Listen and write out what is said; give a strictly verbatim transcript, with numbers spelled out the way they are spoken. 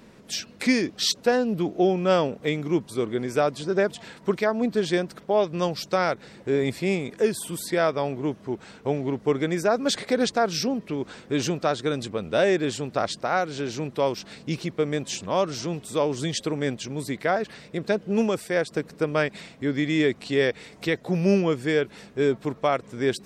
que, estando ou não em grupos organizados de adeptos, porque há muita gente que pode não estar, enfim, associada a um grupo, a um grupo organizado, mas que queira estar junto, junto às grandes bandeiras, junto às tarjas, junto aos equipamentos sonoros, junto aos instrumentos musicais, e, portanto, numa festa que também eu diria que é, que é comum haver eh, por parte deste,